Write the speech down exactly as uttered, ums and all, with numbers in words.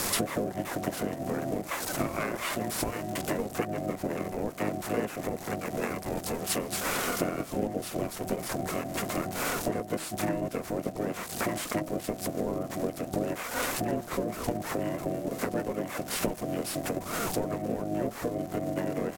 Vervolgens gebaseerd werden uh, eigenlijk van de opinion of whatever, or inflation of opinion whatever, versus uh, almost less of that from time to time. We have this view that we're the great peacekeepers of the world, we're the great neutral country who everybody should stop and listen to, or no more neutral than the United